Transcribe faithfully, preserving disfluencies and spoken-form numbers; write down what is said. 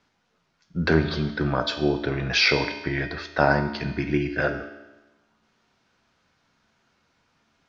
Drinking too much water in a short period of time can be lethal.